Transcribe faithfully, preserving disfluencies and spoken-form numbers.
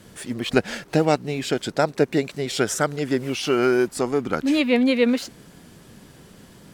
I myślę, te ładniejsze, czy tamte piękniejsze, sam nie wiem już, co wybrać. Nie wiem, nie wiem. Myśl...